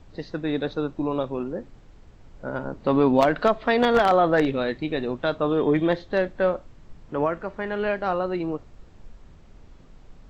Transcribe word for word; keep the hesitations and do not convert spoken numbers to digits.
এর সাথে যেটার সাথে তুলনা করলে। আহ, তবে ওয়ার্ল্ড কাপ ফাইনালে আলাদাই হয়, ঠিক আছে ওটা, তবে ওই ম্যাচটা একটা ওয়ার্ল্ড কাপ ফাইনালে একটা আলাদা ইমোশন